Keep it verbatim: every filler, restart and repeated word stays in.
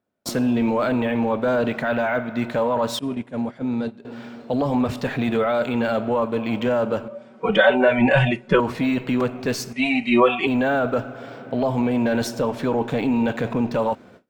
وسلم وأنعم وبارك على عبدك ورسولك محمد. اللهم افتح لدعائنا أبواب الإجابة واجعلنا من أهل التوفيق والتسديد والإنابة. اللهم إنا نستغفرك إنك كنت غفورا